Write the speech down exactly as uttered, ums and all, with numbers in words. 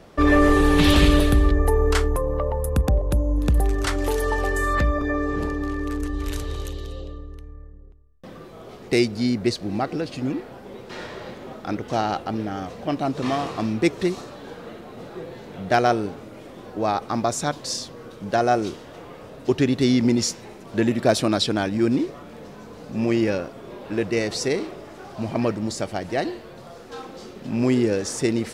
tey jii bés bu mag la ci ñun en tout cas am na contentement am mbégte dalal waa ambassade dalal autorités yi ministre de l'éducation nationale yónni muy le D F C Mouhamadou Moustapha Diagne muy seeni